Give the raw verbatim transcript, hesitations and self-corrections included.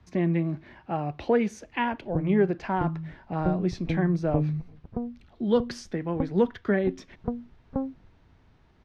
standing uh, place at or near the top, uh, at least in terms of looks. They've always looked great.